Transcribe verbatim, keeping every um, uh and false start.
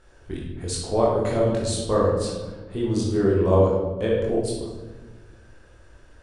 He has quite recovered his spirits. He was very low at, at Portsmouth.